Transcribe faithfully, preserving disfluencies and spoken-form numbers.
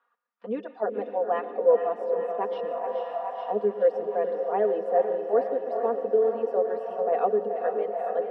The new department will lack a robust inspection office. Alderperson Brendan Riley says enforcement responsibilities overseen by other departments, like